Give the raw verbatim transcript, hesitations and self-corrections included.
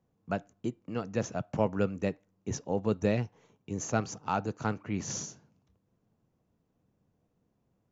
but it's not just a problem that is over there in some other countries.